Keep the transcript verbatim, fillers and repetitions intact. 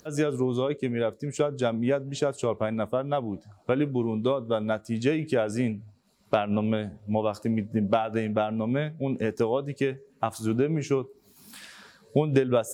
بعضی از روزهایی که میرفتیم شاید جمعیت بیش از چهار پنج نفر نبود، ولی برون داد و نتیجه ای که از این برنامه ما وقتی میدیدیم بعد این برنامه، اون اعتقادی که افزوده میشد، اون دلبستگی